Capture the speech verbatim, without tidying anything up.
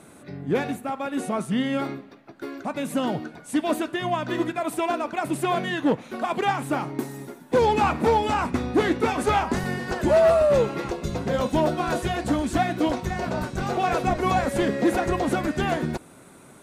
E ela estava ali sozinha. Atenção, se você tem um amigo que está do seu lado, abraça o seu amigo. Abraça. Pula, pula. Então já. Uh! Eu vou fazer de um jeito. Bora, W S. Isso é que você me tem.